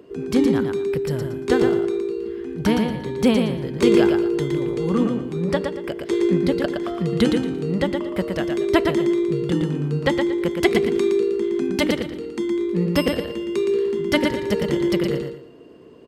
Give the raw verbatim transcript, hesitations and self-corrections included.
Dinner, Della, Dead, Dead, Digga, Room, Daka, Daka,